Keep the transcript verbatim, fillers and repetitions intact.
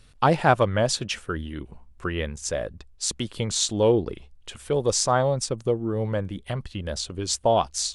I have a message for you, Brian said, speaking slowly to fill the silence of the room and the emptiness of his thoughts.